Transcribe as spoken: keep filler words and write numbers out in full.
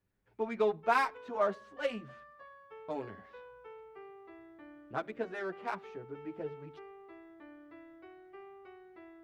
But we go back to our slave owners. Not because they were captured, but because we